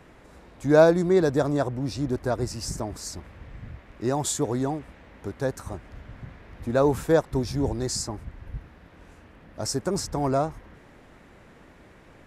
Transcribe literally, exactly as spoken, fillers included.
Tu as allumé la dernière bougie de ta résistance, et en souriant, peut-être, tu l'as offerte au jour naissant. À cet instant-là,